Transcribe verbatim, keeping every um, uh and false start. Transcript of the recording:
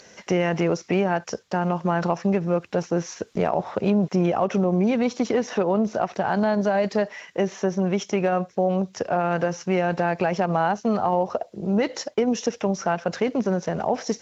Der D O S B hat da nochmal darauf hingewirkt, dass es ja auch ihm die Autonomie wichtig ist. Für uns auf der anderen Seite ist es ein wichtiger Punkt, dass wir da gleichermaßen auch mit im Stiftungsrat vertreten sind. Es ist ja ein Aufsicht.